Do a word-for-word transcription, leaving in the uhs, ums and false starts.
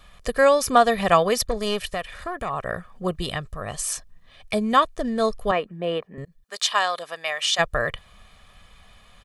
The girl's mother had always believed that her daughter would be empress, and not the milk-white maiden, the child of a mere shepherd.